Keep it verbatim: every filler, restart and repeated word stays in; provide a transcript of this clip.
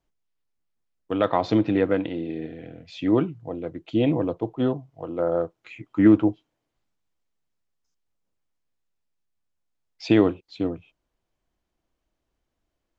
بيقول لك عاصمة اليابان ايه؟ سيول ولا بكين ولا طوكيو ولا كي- كيوتو؟ سيول سيول.